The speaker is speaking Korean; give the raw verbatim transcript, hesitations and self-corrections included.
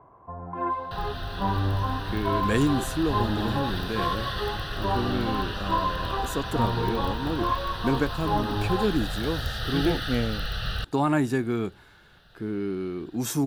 그 메인 슬로건으로 했는데 그걸 어, 썼더라고요. 뭐 명백한 표절이죠. 그리고 네. 또 하나 이제 그, 그 우수